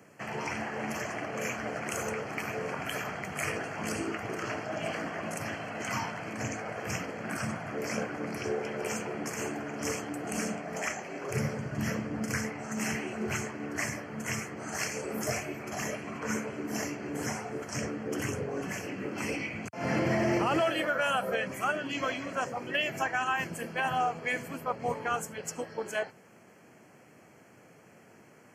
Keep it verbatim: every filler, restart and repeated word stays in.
Hallo lieber User vom Lebensacker eins im Werder Bremen Fußball Podcast mit Scoop und Sepp.